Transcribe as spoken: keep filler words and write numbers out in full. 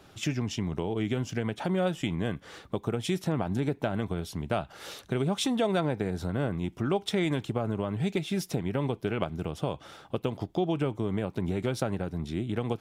이슈 중심으로 의견 수렴에 참여할 수 있는 뭐 그런 시스템을 만들겠다는 거였습니다. 그리고 혁신정당에 대해서는 이 블록체인을 기반으로 한 회계 시스템 이런 것들을 만들어서 어떤 국고보조금의 어떤 예결산이라든지 이런 것